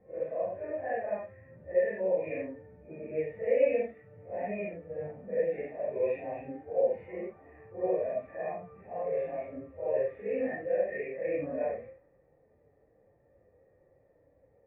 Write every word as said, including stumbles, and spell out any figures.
Jos galvaspilsētā pedagogiem ir iespējams saņemt režīmu apdrošināšanas polisi. Protams, ka apdrošināšanas polises līmenis ir atkarīgs arī no darba